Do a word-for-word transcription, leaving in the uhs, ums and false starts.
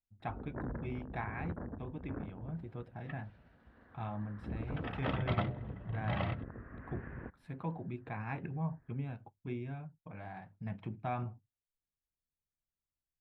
Trong cái cục bi cái tôi có tìm hiểu á, thì tôi thấy là ờ, mình sẽ chơi là cục sẽ có cục bi cái đúng không, giống như là cục bi á, gọi là nằm trung tâm.